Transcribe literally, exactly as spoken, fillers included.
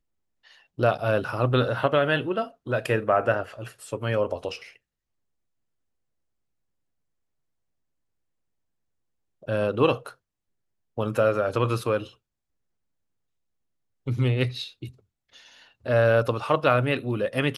لا، الحرب الحرب العالميه الاولى لا، كانت بعدها في ألف وتسعمية وأربعتاشر. آه، دورك. ولا انت اعتبر ده سؤال؟ ماشي. آه طب الحرب العالميه الاولى قامت